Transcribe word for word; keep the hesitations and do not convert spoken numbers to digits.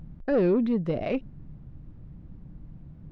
Oh, did they?